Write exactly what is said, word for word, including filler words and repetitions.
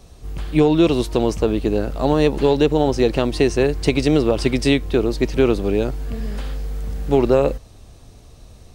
Yolluyoruz ustamızı tabii ki de. Ama yolda yapılmaması gereken bir şeyse çekicimiz var. Çekiciyi yüklüyoruz, getiriyoruz buraya. Hı hı. Burada